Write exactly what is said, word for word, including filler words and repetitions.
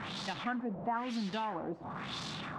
one hundred thousand dollars